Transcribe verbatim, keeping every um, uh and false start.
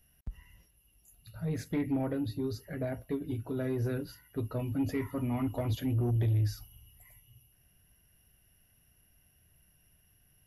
High-speed modems use adaptive equalizers to compensate for non-constant group delays.